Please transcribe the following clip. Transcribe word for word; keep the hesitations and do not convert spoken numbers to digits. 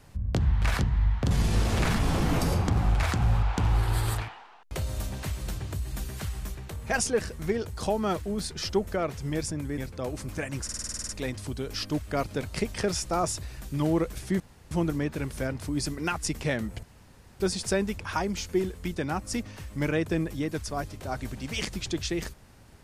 Herzlich willkommen aus Stuttgart. Wir sind wieder hier auf dem Trainingsgelände der Stuttgarter Kickers, das nur fünfhundert Meter entfernt von unserem Nazi-Camp. Das ist die Sendung Heimspiel bei den Nazi. Wir reden jeden zweiten Tag über die wichtigsten Geschichten